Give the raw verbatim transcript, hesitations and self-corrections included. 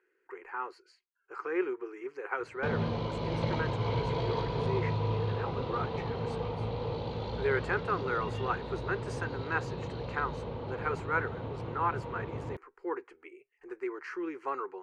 great houses. The Clelu believed that House Redoran was instrumental in this reorganization and held a grudge ever since. Their attempt on Leryl's life was meant to send a message to the Council that House Redoran was not as mighty as they purported to be, and that they were truly vulnerable